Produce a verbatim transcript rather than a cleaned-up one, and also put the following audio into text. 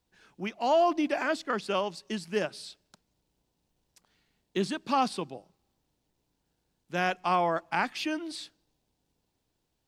we all need to ask ourselves is this: is it possible that our actions